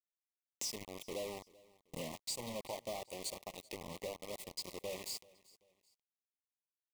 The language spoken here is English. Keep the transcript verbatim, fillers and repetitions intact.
similar to those. Yeah, something looked like that. There was some kind of doing going the references of those.